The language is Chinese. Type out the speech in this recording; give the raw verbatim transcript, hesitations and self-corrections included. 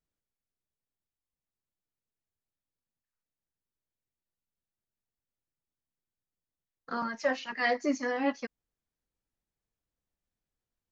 嗯，确实感觉剧情还是挺。